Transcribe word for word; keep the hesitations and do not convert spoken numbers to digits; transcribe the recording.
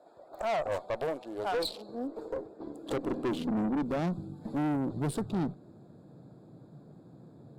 Ah, ó, tá bom dia, ah. gente? Uhum. Que é pro peixe não grudar. E você que